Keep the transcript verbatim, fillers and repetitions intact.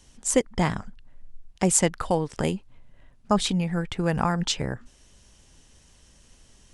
"Sit down," I said coldly, motioning her to an armchair.